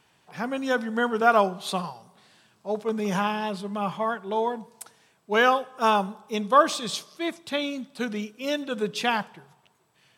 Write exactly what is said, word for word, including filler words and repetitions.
How many of you remember that old song? Open the eyes of my heart, Lord. Well, um, in verses fifteen to the end of the chapter,